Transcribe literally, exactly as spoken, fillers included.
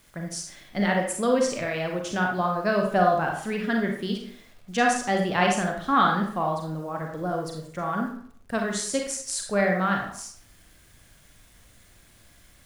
and at its lowest area, which not long ago fell about three hundred feet, just as the ice on a pond falls when the water below is withdrawn, covers six square miles.